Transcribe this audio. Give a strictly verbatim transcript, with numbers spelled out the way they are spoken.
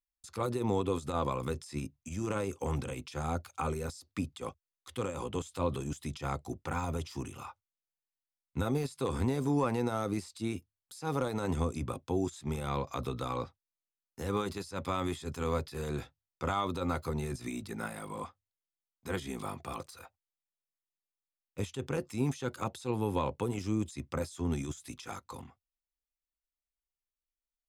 sklade mu odovzdával veci Juraj Ondrejčák alias Piťo, ktorého dostal do justičáku práve Čurila. Namiesto hnevu a nenávisti sa vraj naňho iba pousmial a dodal: Nebojte sa, pán vyšetrovateľ, pravda nakoniec vyjde najavo. Držím vám palce. Ešte predtým však absolvoval ponižujúci presun justičákom.